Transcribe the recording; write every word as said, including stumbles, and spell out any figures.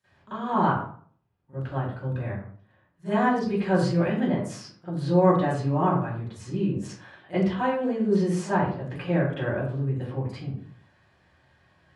Ah, replied Colbert, that is because your Eminence, absorbed as you are by your disease, entirely loses sight of the character of Louis the Fourteenth.